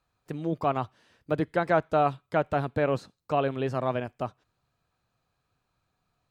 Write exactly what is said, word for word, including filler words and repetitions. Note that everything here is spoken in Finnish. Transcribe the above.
mukana. Mä tykkään käyttää, käyttää ihan perus kalium-lisäravinnetta.